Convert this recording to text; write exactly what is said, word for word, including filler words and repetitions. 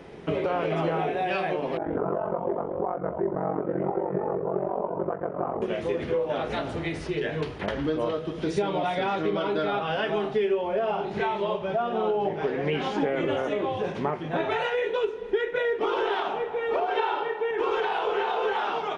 La squadra prima dell'incontro da Casauro. La cazzo che siete? Ci siamo ragazzi, manca. Dai con te noi, eh. Siamo, bravo. Il mister Marco.